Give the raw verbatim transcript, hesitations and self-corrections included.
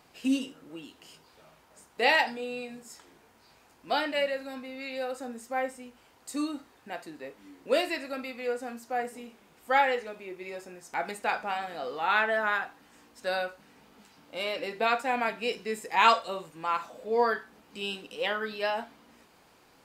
Heat week. That means Monday there's gonna be a video something spicy. Two, not Tuesday. Wednesday there's gonna be a video something spicy. Friday's gonna be a video something spicy. I've been stockpiling a lot of hot stuff, and it's about time I get this out of my hoarding area.